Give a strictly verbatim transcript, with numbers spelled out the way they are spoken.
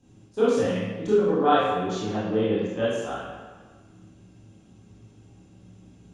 So saying, he took up a rifle which he had laid at his bedside.